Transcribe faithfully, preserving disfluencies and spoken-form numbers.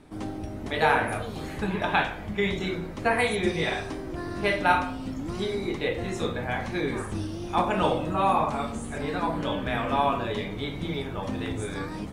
ไม่ได้ครับไม่ได้คือจริงๆถ้าให้ยืนเนี่ยเคล็ดลับที่เด็ดที่สุดนะฮะคือเอาขนมล่อครับอันนี้ต้องเอาขนมแมวล่อเลยอย่างนี้ที่มีขนมอยู่ในมือ